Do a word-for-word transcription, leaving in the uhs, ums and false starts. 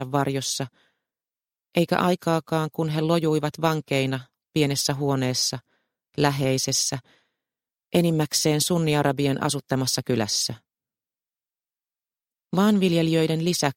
varjossa, eikä aikaakaan, kun he lojuivat vankeina pienessä huoneessa, läheisessä, enimmäkseen sunniarabien asuttamassa kylässä. Maanviljelijöiden lisäksi